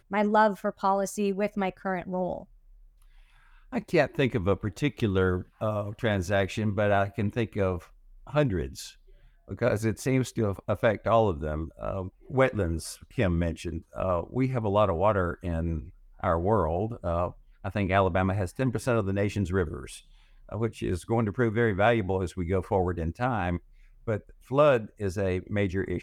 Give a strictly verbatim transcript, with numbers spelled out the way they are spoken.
my love for policy with my current role. I can't think of a particular uh, transaction, but I can think of hundreds because it seems to affect all of them. Uh, wetlands, Kim mentioned. Uh, we have a lot of water in our world. Uh, I think Alabama has ten percent of the nation's rivers, uh, which is going to prove very valuable as we go forward in time. But flood is a major issue